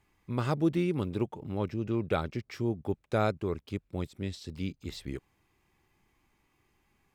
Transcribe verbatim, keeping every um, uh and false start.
مہابودھی مٔنٛدرُک موٗجوٗدٕ ڈھانچہٕ چھُ گپتا دور کہِ پٲنژہمہِ صٔدی عیسوی یُک۔